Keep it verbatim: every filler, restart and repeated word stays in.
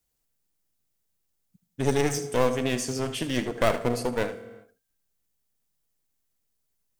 Beleza, então, Vinícius, eu te ligo, cara, quando souber.